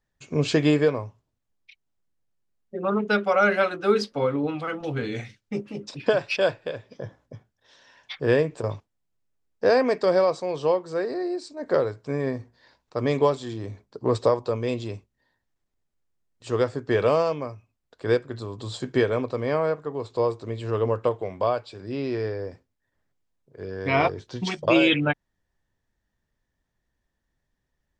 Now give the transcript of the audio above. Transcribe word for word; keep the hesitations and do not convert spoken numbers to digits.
Não cheguei a ver, não. Segunda temporada já lhe deu spoiler, o homem vai morrer. É, então. É, mas então, em relação aos jogos aí, é isso, né, cara? Tem- Também gosto de. Gostava também de jogar fliperama. Aquela época do- dos fliperama também é uma época gostosa também de jogar Mortal Kombat ali, é, Já é, Street muito dinheiro, Fighter. né?